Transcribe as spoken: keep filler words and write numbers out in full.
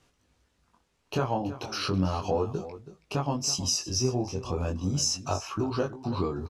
quarante chemin Rode, quarante-six, zéro quatre-vingt-dix à Flaujac-Poujols